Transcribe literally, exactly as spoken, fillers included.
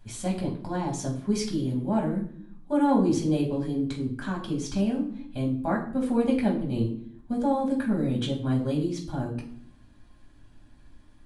A second glass of whiskey and water would always enable him to cock his tail and bark before the company with all the courage of my lady's pug.